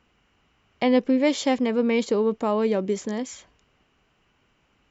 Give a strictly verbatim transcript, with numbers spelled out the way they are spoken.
and the previous chef never managed to overpower your business